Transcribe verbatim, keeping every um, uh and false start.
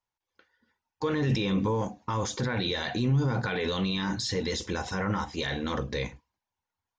Con el tiempo, Australia y Nueva Caledonia se desplazaron hacia el norte.